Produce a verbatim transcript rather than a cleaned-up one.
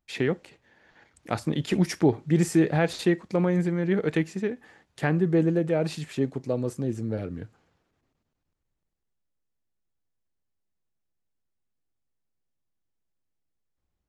Bir şey yok ki. Aslında iki uç bu. Birisi her şeyi kutlamaya izin veriyor. Ötekisi kendi belirlediği hariç hiçbir şeyin kutlanmasına izin vermiyor.